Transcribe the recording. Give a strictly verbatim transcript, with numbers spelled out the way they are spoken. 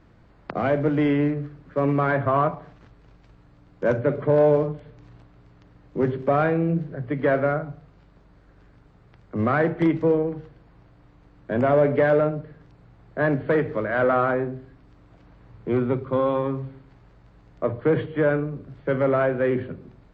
I believe from my heart that the cause which binds together my peoples and our gallant and faithful allies is the cause of Christian civilization.